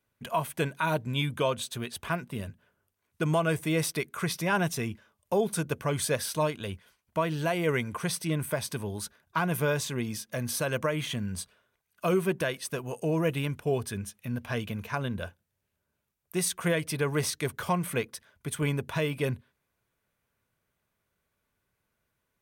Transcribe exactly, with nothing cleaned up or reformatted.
would often add new gods to its pantheon. The monotheistic Christianity altered the process slightly by layering Christian festivals, anniversaries and celebrations over dates that were already important in the pagan calendar. This created a risk of conflict between the pagan